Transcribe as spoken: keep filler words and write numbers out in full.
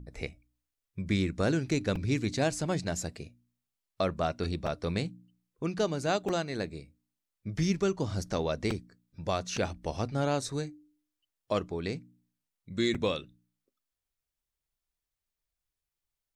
थे। बीरबल उनके गंभीर विचार समझ ना सके और बातों ही बातों में उनका मजाक उड़ाने लगे। बीरबल को हंसता हुआ देख बादशाह बहुत नाराज हुए और बोले, बीरबल,